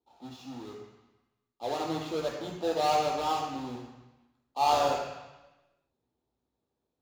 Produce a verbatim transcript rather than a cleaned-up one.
this year. I want to make sure that people that are around me are